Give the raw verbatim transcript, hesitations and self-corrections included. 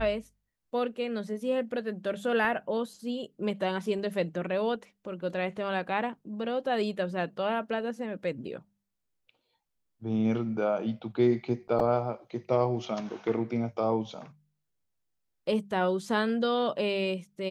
vez, porque no sé si es el protector solar o si me están haciendo efecto rebote, porque otra vez tengo la cara brotadita, o sea, toda la plata se me perdió. Mierda, ¿y tú qué, qué estabas, qué estabas usando? ¿Qué rutina estabas usando? Estaba usando eh, este